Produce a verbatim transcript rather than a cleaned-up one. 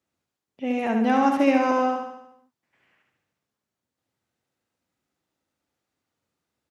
네, 안녕하세요.